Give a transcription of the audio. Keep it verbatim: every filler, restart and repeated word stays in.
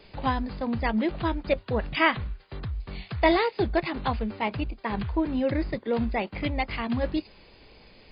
ความทรงจำด้วยความเจ็บปวดค่ะแต่ล่าสุดก็ทำเอาแฟนๆที่ติดตามคู่นี้รู้สึกโล่งใจขึ้นนะคะเมื่อพี่